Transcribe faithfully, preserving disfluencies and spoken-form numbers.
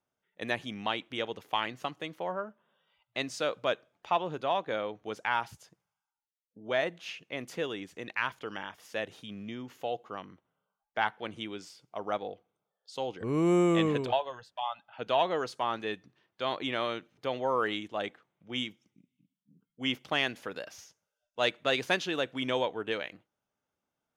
and that he might be able to find something for her. And so, but Pablo Hidalgo was asked, Wedge Antilles in Aftermath said he knew Fulcrum back when he was a rebel soldier. Ooh. And Hidalgo respond Hidalgo responded, "Don't, you know, don't worry, like we we've planned for this. Like like essentially like we know what we're doing."